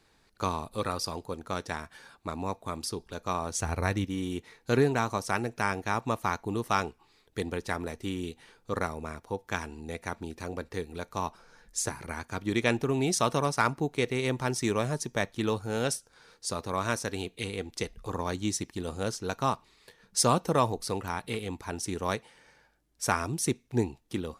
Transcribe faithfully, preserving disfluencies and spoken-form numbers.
ก็เราสองคนก็จะมามอบความสุขแล้วก็สาระดีๆเรื่องราวข่าวสารต่างๆครับมาฝากคุณผู้ฟังเป็นประจำแหละที่เรามาพบกันนะครับมีทั้งบันเทิงแล้วก็สาระครับอยู่ด้วยกันตรงนี้สทรสามภูเก็ต เอ เอ็ม หนึ่งพันสี่ร้อยห้าสิบแปด กิโลเฮิรตซ์สทรห้าสัตหีบ เอ เอ็ม เจ็ดร้อยยี่สิบ กิโลเฮิรตซ์แล้วก็สทรหกสงขลา เอ เอ็ม หนึ่งพันสี่ร้อยสามสิบเอ็ด กิโล